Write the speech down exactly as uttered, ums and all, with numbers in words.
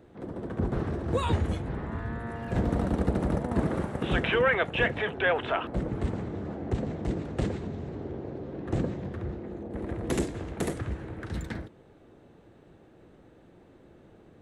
Whoa! Securing objective Delta.